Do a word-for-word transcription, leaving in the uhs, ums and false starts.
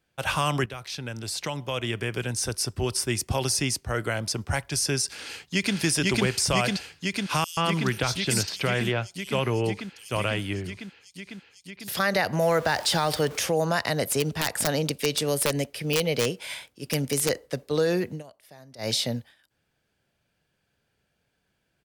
harm reduction and the strong body of evidence that supports these policies, programs and practices, you can visit you the can, website you can, you can, harm reduction australia dot org dot a u. You can, you can, you can find out more about childhood trauma and its impacts on individuals and the community. You can visit the Blue Knot Foundation.